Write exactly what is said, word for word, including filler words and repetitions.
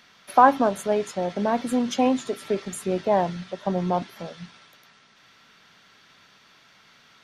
Five months later, the magazine changed its frequency again, becoming monthly.